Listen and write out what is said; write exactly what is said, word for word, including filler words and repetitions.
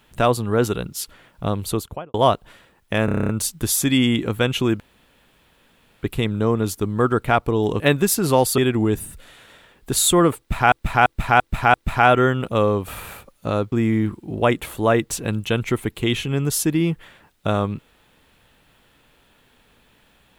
thousand residents. Um, so it's quite a lot. And the city eventually became known as the murder capital. Of, and this is also related with this sort of pat, pat, pat, pat, pattern of uh, white flight and gentrification in the city. Um,